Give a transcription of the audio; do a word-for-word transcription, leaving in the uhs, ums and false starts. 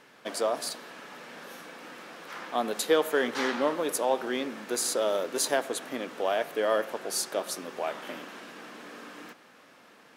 Exhaust. On the tail fairing here, normally it's all green. This, uh, this half was painted black. There are a couple scuffs in the black paint.